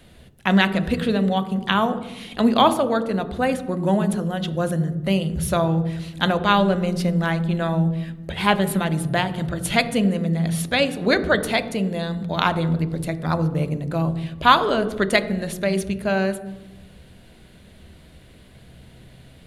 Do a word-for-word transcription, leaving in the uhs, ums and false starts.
I mean, I can picture them walking out. And we also worked in a place where going to lunch wasn't a thing. So I know Paola mentioned, like, you know, having somebody's back and protecting them in that space. We're protecting them. Well, I didn't really protect them. I was begging to go. Paola's protecting the space because